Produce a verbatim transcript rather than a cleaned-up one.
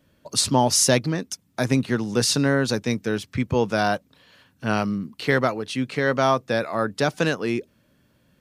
small segment. I think your listeners, I think there's people that um, care about what you care about that are definitely